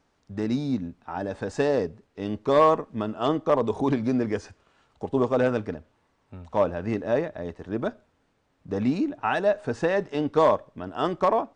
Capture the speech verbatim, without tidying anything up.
دليل على فساد إنكار من أنكر دخول الجن الجسد. القرطبي قال هذا الكلام، قال هذه الآية آية الربا دليل على فساد إنكار من أنكر